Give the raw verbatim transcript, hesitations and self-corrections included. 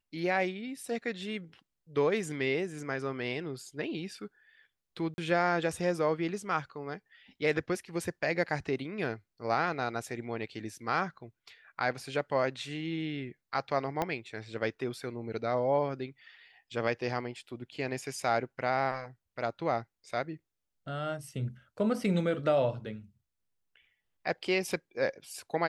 E aí, cerca de dois meses, mais ou menos, nem isso, tudo já, já se resolve e eles marcam, né? E aí, depois que você pega a carteirinha, lá na, na cerimônia que eles marcam, aí você já pode atuar normalmente, né? Você já vai ter o seu número da ordem, já vai ter realmente tudo que é necessário para para atuar, sabe? Ah, sim. Como assim, número da ordem? É porque, você, é, como